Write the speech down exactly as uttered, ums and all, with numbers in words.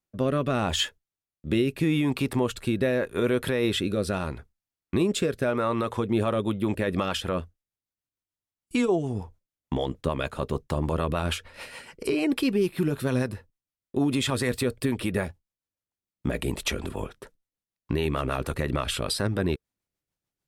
Barabás, béküljünk itt most ki, de örökre és igazán. Nincs értelme annak, hogy mi haragudjunk egymásra. Jó, mondta meghatottan Barabás. Én kibékülök veled. Úgyis azért jöttünk ide. Megint csönd volt. Némán álltak egymással szembeni,